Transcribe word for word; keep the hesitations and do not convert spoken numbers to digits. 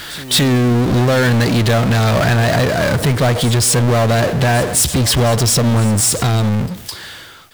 to learn that you don't know. And I, I think, like you just said, well, that, that speaks well to someone's um,